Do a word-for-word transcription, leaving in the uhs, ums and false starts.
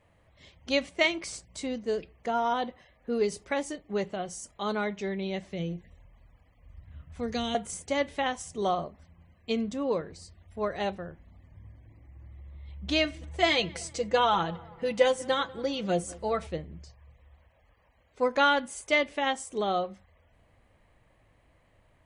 Give thanks to the God who is present with us on our journey of faith. For God's steadfast love endures forever. Give thanks to God who does not leave us orphaned. For God's steadfast love